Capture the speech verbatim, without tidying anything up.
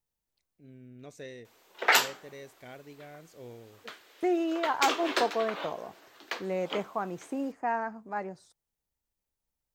no sé, suéteres, cardigans o... Sí, hago un poco de todo. Le tejo a mis hijas varios